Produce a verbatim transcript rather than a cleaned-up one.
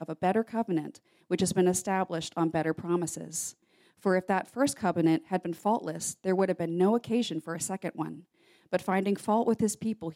of a better covenant, which has been established on better promises. For if that first covenant had been faultless, there would have been no occasion for a second one. But finding fault with his people,